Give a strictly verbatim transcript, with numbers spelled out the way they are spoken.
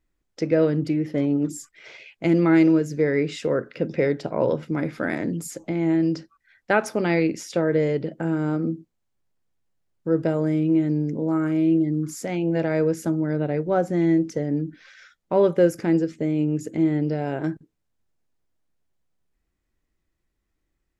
to go and do things. And mine was very short compared to all of my friends. And that's when I started um, rebelling and lying and saying that I was somewhere that I wasn't, and all of those kinds of things. And uh,